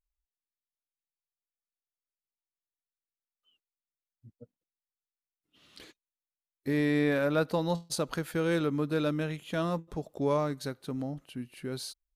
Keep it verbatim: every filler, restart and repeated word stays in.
Et elle a tendance à préférer le modèle américain. Pourquoi exactement? Tu, tu as...